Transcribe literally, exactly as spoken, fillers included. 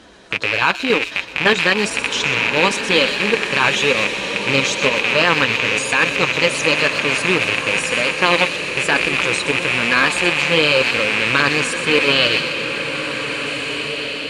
fotografiju, naš današnji gost je uvek tražio nešto veoma interesantno, pre svega kroz ljudi koje je sretao, zatim kroz kulturno nasleđe, brojne manastire,